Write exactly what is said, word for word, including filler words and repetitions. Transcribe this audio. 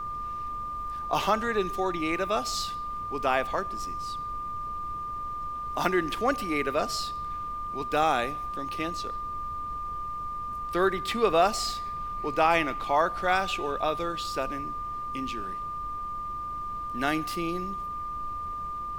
one hundred forty-eight of us will die of heart disease. one hundred twenty-eight of us will die from cancer. thirty-two of us will die in a car crash or other sudden injury. nineteen